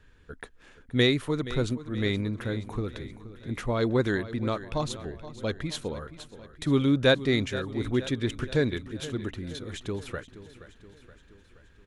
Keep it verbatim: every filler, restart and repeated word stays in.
may for the present remain in tranquillity, and try whether it be not possible, by peaceful arts, to elude that danger with which it is pretended its liberties are still threatened.